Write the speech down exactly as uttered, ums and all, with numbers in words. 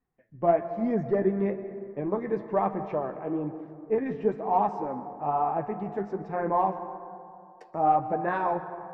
but he is getting it. And look at his profit chart. I mean, it is just awesome. Uh, I think he took some time off, uh, but now